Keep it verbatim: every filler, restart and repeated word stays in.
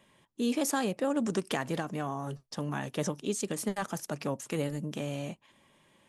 이 회사에 뼈를 묻을 게 아니라면 정말 계속 이직을 생각할 수밖에 없게 되는 게